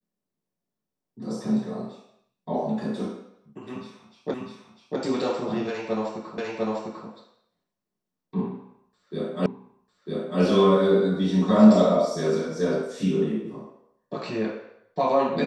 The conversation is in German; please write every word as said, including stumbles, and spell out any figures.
Das kenne ich gar nicht. Auch eine Kette? Mhm. Kenn ich gar nicht. Und, Kenn ich gar nicht. und die wurde auch von Rewe irgendwann aufgekauft. Irgendwann aufgekauft. Hm. Ja, ja, also äh, wie ich in Köln war, gab es sehr, sehr, sehr viel Rewe. Okay. Aber waren,